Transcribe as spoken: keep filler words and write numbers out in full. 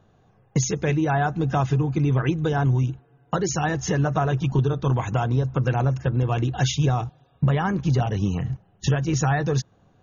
इससे पहली आयत में काफिरों के लिए वईद बयान हुई और इस आयत से अल्लाह ताला की कुदरत और वहदानियत पर दलालत करने वाली अशिया बयान की जा रही हैं। चुनांचे इस आयत और